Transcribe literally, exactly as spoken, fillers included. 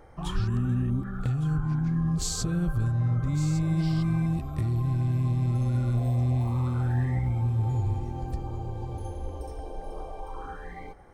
two M seventy-eight.